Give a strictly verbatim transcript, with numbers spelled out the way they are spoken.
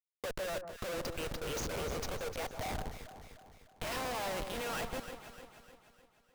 but they're going to be police until they get there. Yeah, you know, I think